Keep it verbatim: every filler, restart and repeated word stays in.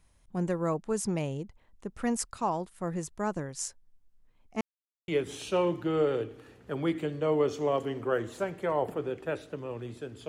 When the rope was made, the prince called for his brothers. And he is so good, and we can know his loving grace. Thank you all for the testimonies and so